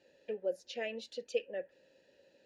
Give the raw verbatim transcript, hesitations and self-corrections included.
was changed to techno